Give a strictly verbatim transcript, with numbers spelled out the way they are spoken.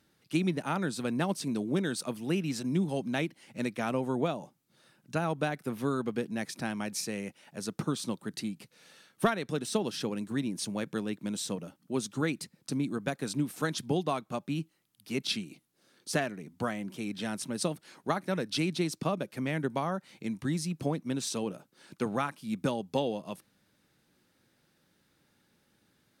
Gave me the honors of announcing the winners of Ladies New Hope Night, and it got over well. Dial back the verb a bit next time, I'd say, as a personal critique. Friday, I played a solo show at Ingredients in White Bear Lake, Minnesota. It was great to meet Rebecca's new French bulldog puppy, Gitchy. Saturday, Brian K. Johnson and myself rocked out at J J's Pub at Commander Bar in Breezy Point, Minnesota. The Rocky Balboa of